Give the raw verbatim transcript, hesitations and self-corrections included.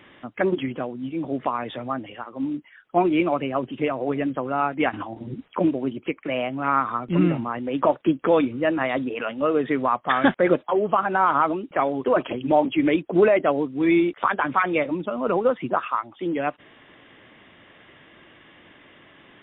跟住就已經好快上翻嚟啦。咁當然我哋有自己有好嘅因素啦，啲銀行公佈嘅業績靚啦嚇，咁同埋美國跌嗰個原因係阿耶倫嗰句説話啊，俾佢兜翻啦嚇，咁就都係期望住美股咧就會反彈翻嘅，咁所以我哋好多時都行先咗一